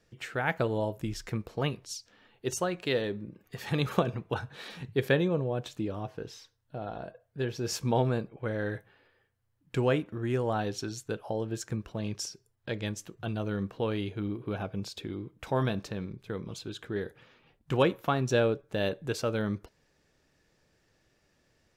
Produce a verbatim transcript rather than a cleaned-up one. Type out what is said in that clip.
track of all of these complaints. It's like uh, if anyone if anyone watched The Office, uh, there's this moment where Dwight realizes that all of his complaints against another employee who who happens to torment him throughout most of his career, Dwight finds out that this other employee